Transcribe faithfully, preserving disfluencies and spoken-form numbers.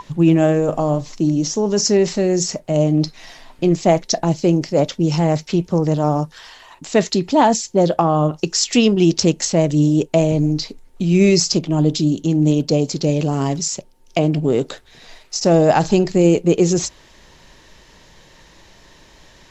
We know of the Silver Surfers, and in fact, I think that we have people that are fifty plus that are extremely tech savvy and use technology in their day-to-day lives and work. So I think there there is a